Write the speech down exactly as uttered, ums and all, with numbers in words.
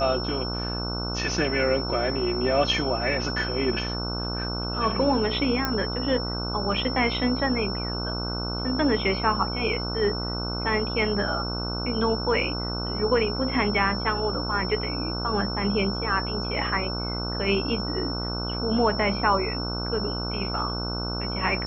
啊，就其实也没有人管你，你要去玩也是可以的。哦，跟我们是一样的，就是哦，我是在深圳那边的，深圳的学校好像也是三天的运动会，如果你不参加项目的话，就等于放了三天假，并且还可以一直出没在校园各种地方，而且还可